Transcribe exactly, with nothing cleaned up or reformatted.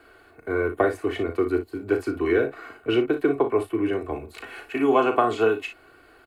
państwo się na to decyduje, żeby tym po prostu ludziom pomóc. Czyli uważa pan, że